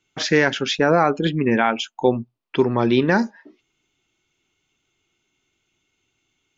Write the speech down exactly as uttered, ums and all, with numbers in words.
ser associada a altres minerals com: turmalina,